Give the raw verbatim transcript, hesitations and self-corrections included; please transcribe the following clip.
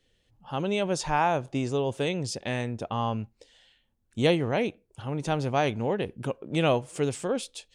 How many of us have these little things? And um, yeah, you're right. How many times have I ignored it? Go, you know, for the first